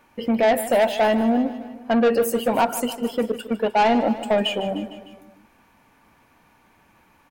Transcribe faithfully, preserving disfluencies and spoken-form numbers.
Bei Geistererscheinungen handelt es sich um absichtliche Betrügereien und Täuschungen.